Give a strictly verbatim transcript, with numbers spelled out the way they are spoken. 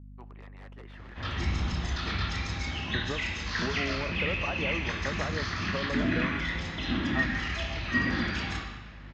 شغل يعني هتلاقي شغل بالظبط، ومرتبات عاليه قوي، مرتبات عاليه ان شاء الله جامده يعني.